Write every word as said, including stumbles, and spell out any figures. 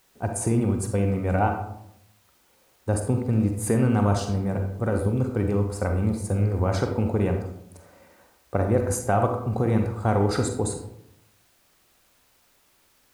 оценивают свои номера, доступны ли цены на ваши номера в разумных пределах по сравнению с ценами ваших конкурентов. Проверка ставок конкурентов – хороший способ